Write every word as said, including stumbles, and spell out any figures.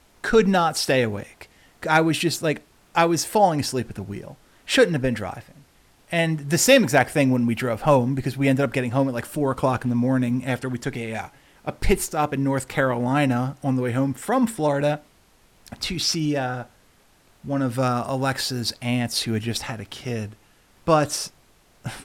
Could not stay awake. I was just like, I was falling asleep at the wheel. Shouldn't have been driving. And the same exact thing when we drove home, because we ended up getting home at like four o'clock in the morning after we took a, uh, a pit stop in North Carolina on the way home from Florida to see uh, one of uh, Alexa's aunts who had just had a kid. But